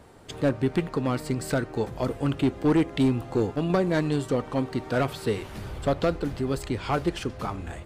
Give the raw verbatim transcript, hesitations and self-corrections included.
Commissioner Vipin Kumar Singh sir को और उनकी पूरी टीम को Mumbai nine news dot com की तरफ से स्वतंत्र दिवस की हार्दिक शुभकामनाएं।